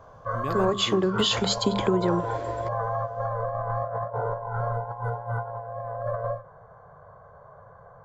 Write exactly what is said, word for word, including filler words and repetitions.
Ты очень любишь льстить людям.